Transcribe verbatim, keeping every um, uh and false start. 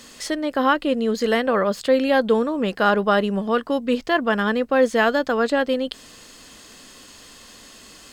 نے کہا کہ نیوزی لینڈ اور آسٹریلیا دونوں میں کاروباری ماحول کو بہتر بنانے پر زیادہ توجہ دینے کی